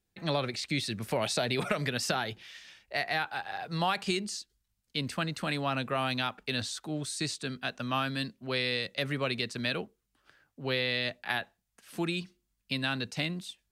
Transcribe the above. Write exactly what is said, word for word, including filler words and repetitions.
A lot of excuses before I say to you what I'm going to say. Uh, uh, my kids in twenty twenty-one are growing up in a school system at the moment where everybody gets a medal, where at footy in the under tens,